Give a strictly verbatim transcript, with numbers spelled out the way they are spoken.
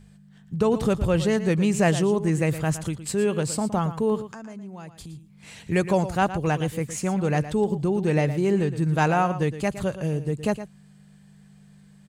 D'autres projets de mise à jour des infrastructures sont en cours à Maniwaki. Le contrat pour la réfection de la tour d'eau de la ville d'une valeur de quatre... Euh, de quatre